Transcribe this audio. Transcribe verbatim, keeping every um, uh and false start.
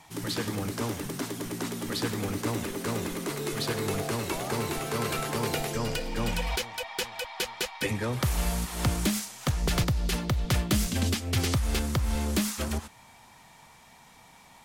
Where's everyone going? Where's everyone going? Going? Where's everyone going? Going? Going? Going? Going? Going? Bingo.